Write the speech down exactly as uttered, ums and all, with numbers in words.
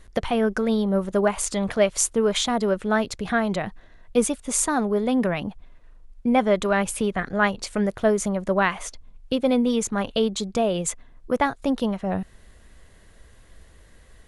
The pale gleam over the western cliffs threw a shadow of light behind her, as if the sun were lingering. Never do I see that light from the closing of the west, even in these my aged days, without thinking of her.